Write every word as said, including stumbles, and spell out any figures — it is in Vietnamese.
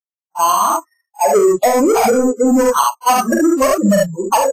đó. Tại vì em là đi đi du học không, nó cứ với mình cũng phải